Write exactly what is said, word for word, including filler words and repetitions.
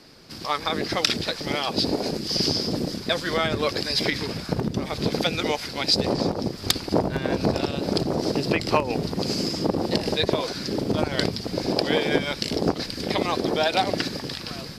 I'm having trouble protecting my arse. Everywhere I look, there's people. I have to fend them off with my sticks. And uh, there's a big pole. Yeah, big pole. Anyway, we're coming up the bear down.